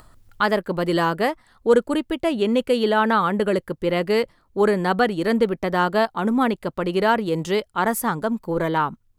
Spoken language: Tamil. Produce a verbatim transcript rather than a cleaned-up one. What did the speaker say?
அதற்கு பதிலாக, ஒரு குறிப்பிட்ட எண்ணிக்கையிலான ஆண்டுகளுக்குப் பிறகு ஒரு நபர் இறந்துவிட்டதாக அனுமானிக்கப்படுகிறார் என்று அரசாங்கம் கூறலாம்.